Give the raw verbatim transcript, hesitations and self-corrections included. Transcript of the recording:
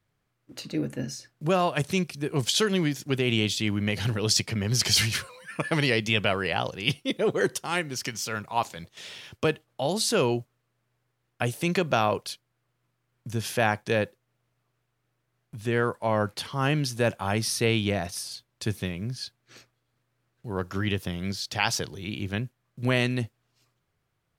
to do with this? Well, I think that, certainly with, with A D H D, we make unrealistic commitments because we don't have any idea about reality, you know, where time is concerned often. But also, I think about the fact that there are times that I say yes to things or agree to things tacitly, even when